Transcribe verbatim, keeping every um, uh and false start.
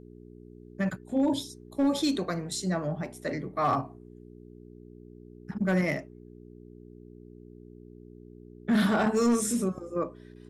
なんかコーヒー、コーヒーとかにもシナモン入ってたりとか、なんかね、あ、そうそうそうそう。